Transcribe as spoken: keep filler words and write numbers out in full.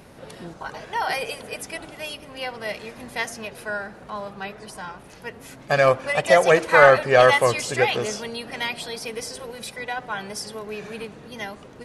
Well, no, it, it's good that you can be able to, you're confessing it for all of Microsoft. But I know, but I can't wait for our P R folks to get this. That's your strength, is when you can actually say, this is what we've screwed up on, this is what we, we did, you know,